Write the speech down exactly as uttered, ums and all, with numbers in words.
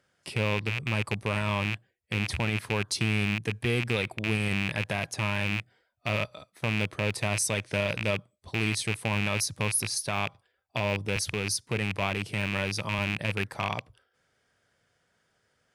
killed Michael Brown in twenty fourteen, the big like win at that time uh, from the protests, like the, the police reform that was supposed to stop all of this, was putting body cameras on every cop.